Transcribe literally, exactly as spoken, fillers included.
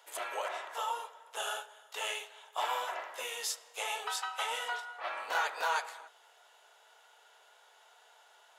For what? Though the day all these games end. Knock, knock.